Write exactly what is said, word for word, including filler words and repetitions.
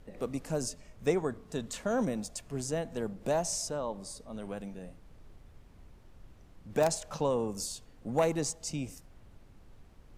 but because they were determined to present their best selves on their wedding day. Best clothes, whitest teeth,